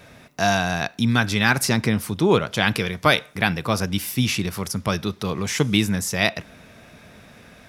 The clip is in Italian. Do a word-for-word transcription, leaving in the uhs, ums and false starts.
Uh, immaginarsi anche nel futuro, cioè anche perché poi grande cosa difficile forse un po' di tutto lo show business è